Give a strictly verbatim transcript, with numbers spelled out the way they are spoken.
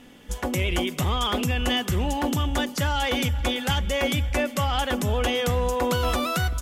तेरी भांग ने धूम मचाई, पिला दे एक बार भोले ओ।